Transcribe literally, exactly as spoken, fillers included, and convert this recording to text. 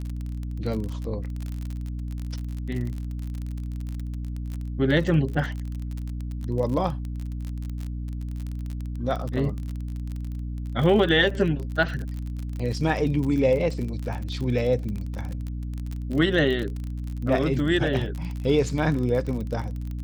يلا اختار. إيه. الولايات المتحدة. دي والله لا إيه طبعا. أهو الولايات المتحدة. هي اسمها الولايات المتحدة مش ولايات المتحدة. ولايات أنا لا قلت ال... ولايات. هي اسمها الولايات المتحدة.